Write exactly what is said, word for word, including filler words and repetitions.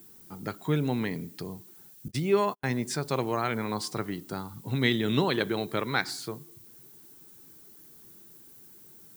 da quel momento Dio ha iniziato a lavorare nella nostra vita, o meglio, noi gli abbiamo permesso.